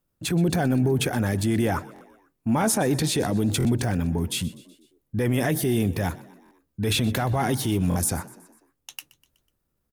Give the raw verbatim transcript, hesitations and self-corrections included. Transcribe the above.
Cin mutanen Bauchi a Najeriya. Masa ita ce abincin mutanen Bauchi. Da me ake yin ta? Da shinkafa ake yin masa.